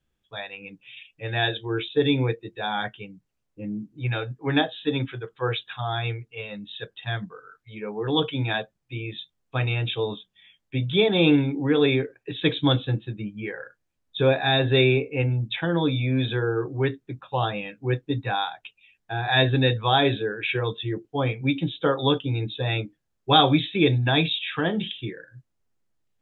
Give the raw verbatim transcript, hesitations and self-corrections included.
planning. And, and as we're sitting with the doc and, and, you know, we're not sitting for the first time in September, you know, we're looking at these financials beginning really six months into the year. So as a internal user with the client, with the doc, uh, as an advisor, Cheryl, to your point, we can start looking and saying, wow, we see a nice trend here.